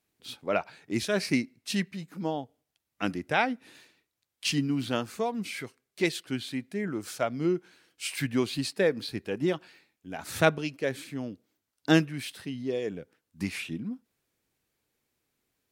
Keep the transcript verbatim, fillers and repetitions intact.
Voilà. Et ça, c'est typiquement un détail qui nous informe sur qu'est-ce que c'était le fameux studio system, c'est-à-dire la fabrication industrielle des films